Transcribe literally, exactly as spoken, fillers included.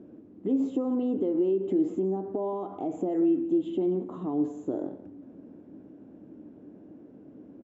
Please show me the way to Singapore Accreditation Council.